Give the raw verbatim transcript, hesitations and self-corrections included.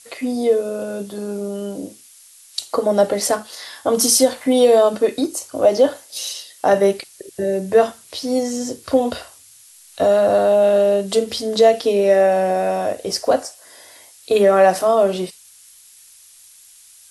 circuit euh, de... Comment on appelle ça? Un petit circuit euh, un peu hit, on va dire, avec euh, burpees, pompe, euh, jumping jack et, euh, et squat. Et à la fin, euh, j'ai